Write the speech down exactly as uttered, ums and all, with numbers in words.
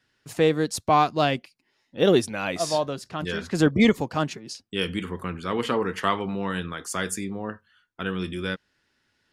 favorite spot, like Italy's nice of all those countries because yeah. they're beautiful countries. Yeah, beautiful countries. I wish I would have traveled more and like sightsee more. I didn't really do that.